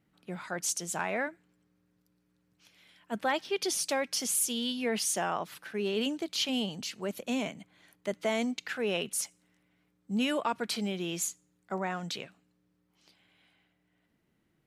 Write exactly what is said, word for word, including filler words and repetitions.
your heart's desire, I'd like you to start to see yourself creating the change within that then creates new opportunities around you.